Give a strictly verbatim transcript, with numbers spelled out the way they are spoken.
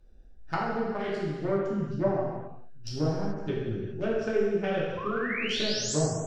Housing prices were to drop drastically. Let's say we had a twenty percent drop.